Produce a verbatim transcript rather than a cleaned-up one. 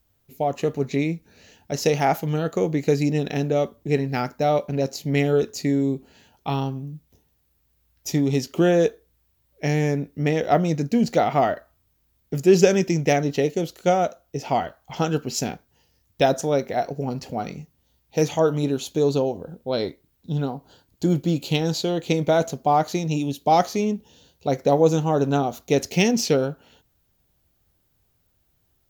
fought Triple G. I say half a miracle because he didn't end up getting knocked out, and that's merit to um to his grit and mer- I mean the dude's got heart. If there's anything Danny Jacobs got, it's heart, one hundred percent. That's like at one twenty. His heart meter spills over. Like, you know, dude beat cancer, came back to boxing. He was boxing like that wasn't hard enough. Gets cancer.